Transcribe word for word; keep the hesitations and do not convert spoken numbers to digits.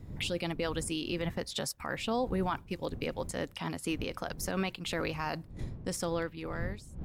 actually going to be able to see, even if it's just partial, we want people to be able to kind of see the eclipse. So making sure we had the solar viewers.